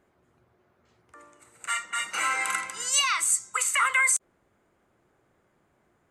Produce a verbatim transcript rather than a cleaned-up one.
Yes! We found our...